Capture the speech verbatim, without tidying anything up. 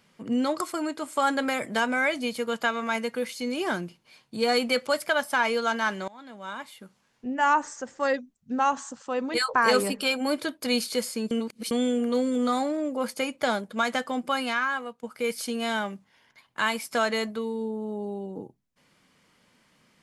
Nunca fui muito fã da, Mer da Meredith, eu gostava mais da Christine Young. E aí, depois que ela saiu lá na nona, eu acho, Nossa, foi, nossa, foi muito eu, eu paia. fiquei muito triste, assim, não, não, não gostei tanto, mas acompanhava porque tinha a história do